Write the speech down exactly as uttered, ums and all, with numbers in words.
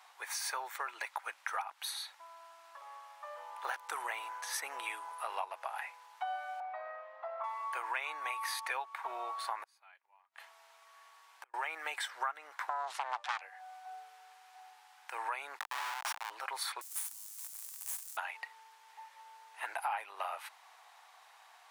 with silver liquid drops. Let the rain sing you a lullaby. The rain makes still pools on the sidewalk. The rain makes running pools on the water. The rain pulls a little sleep night, and I love